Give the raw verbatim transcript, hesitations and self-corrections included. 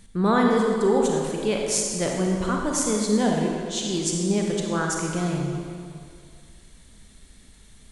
My little daughter forgets that when Papa says no, she is never to ask again.